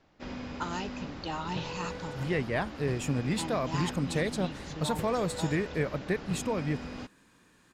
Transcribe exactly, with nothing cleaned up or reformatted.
Vi er jer, øh, journalister og politisk kommentator, og så folder os til det. Øh, og den historie, vi